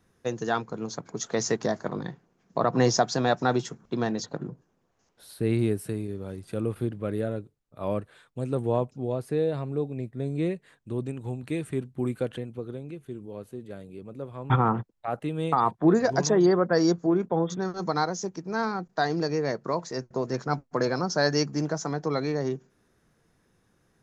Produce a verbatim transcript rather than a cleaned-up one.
इंतजाम कर लूँ सब कुछ कैसे क्या करना है, और अपने हिसाब से मैं अपना भी छुट्टी मैनेज कर लूँ। सही है सही है भाई, चलो फिर बढ़िया लग- और मतलब वहाँ वहाँ से हम लोग निकलेंगे, दो दिन घूम के फिर पुरी का ट्रेन पकड़ेंगे, फिर वहाँ से जाएंगे, मतलब हम हाँ साथ ही में हाँ पूरी का- अच्छा दोनों। ये बताइए, पूरी पहुंचने में बनारस से कितना टाइम लगेगा अप्रोक्स? तो देखना पड़ेगा ना, शायद एक दिन का समय तो लगेगा ही।